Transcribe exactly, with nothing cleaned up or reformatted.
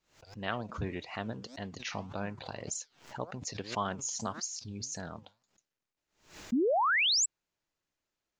now included Hammond and the trombone players, helping to define Snuff's new sound.